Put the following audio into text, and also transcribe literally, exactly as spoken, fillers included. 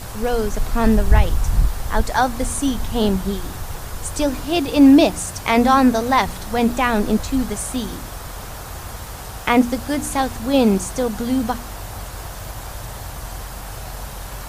rose upon the right, out of the sea came he, still hid in mist, and on the left went down into the sea. And the good south wind still blew by.